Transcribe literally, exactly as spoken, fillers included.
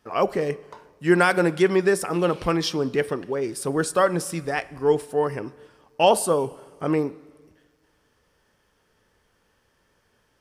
Okay, you're not going to give me this. I'm going to punish you in different ways. So we're starting to see that grow for him. Also, I mean,